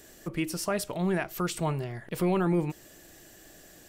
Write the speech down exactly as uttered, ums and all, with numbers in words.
a pizza slice, but only that first one there. If we want to remove